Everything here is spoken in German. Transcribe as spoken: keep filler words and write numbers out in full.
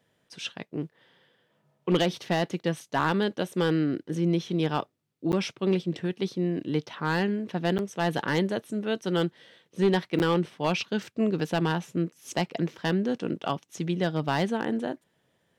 zu schrecken. Und rechtfertigt das damit, dass man sie nicht in ihrer ursprünglichen, tödlichen, letalen Verwendungsweise einsetzen wird, sondern sie nach genauen Vorschriften gewissermaßen zweckentfremdet und auf zivilere Weise einsetzt?